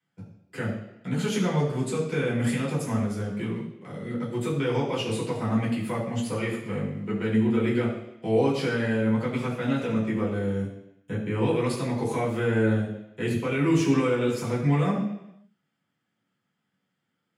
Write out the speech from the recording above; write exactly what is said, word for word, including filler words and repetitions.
כן, אני חושב שגם הקבוצות מכינות עצמן לזה, כאילו, הקבוצות באירופה שעושות הכנה מקיפה כמו שצריך, בניגוד לליגה, רואות שלמכבי חיפה אין אלטרנטיבה לפיירו, ולא סתם הכוכב התפללו שהוא לא יעלה לשחק מולם.